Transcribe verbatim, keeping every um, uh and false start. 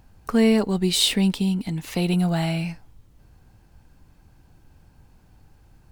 Quickly it will be shrinking and fading away.